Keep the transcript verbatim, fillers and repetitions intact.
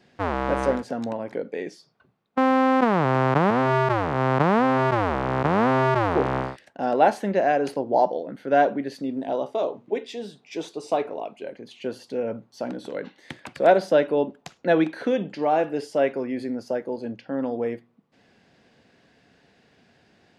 That's starting to sound more like a bass. Cool. Uh, last thing to add is the wobble, and for that we just need an L F O, which is just a cycle object. It's just a sinusoid. So add a cycle. Now we could drive this cycle using the cycle's internal wave